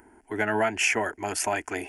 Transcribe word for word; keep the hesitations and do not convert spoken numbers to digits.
we're going to run short most likely.